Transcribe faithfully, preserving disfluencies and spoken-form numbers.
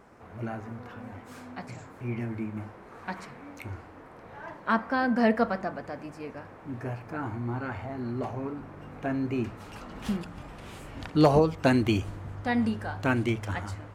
मुलाजिम था मैं। अच्छा, पीडब्ल्यूडी में। अच्छा, हाँ। आपका घर का पता बता दीजिएगा। घर का हमारा है लाहौल तंदी। लाहौल तंदी। तंदी का। तंदी का। अच्छा।